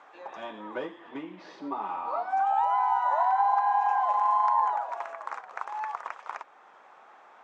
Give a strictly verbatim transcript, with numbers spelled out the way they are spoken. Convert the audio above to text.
and make me smile.